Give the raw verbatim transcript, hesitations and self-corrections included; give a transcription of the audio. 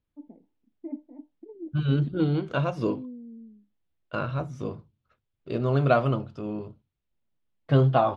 Ok. Uhum, arrasou. Hum, Arrasou. Eu não lembrava, não, que tu cantava.